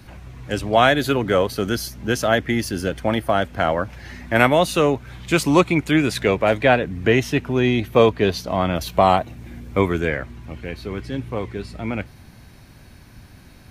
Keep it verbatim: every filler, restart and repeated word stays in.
as wide as it'll go. So this this eyepiece is at twenty-five power, and I'm also just looking through the scope. I've got it basically focused on a spot over there. Okay, so it's in focus. I'm going to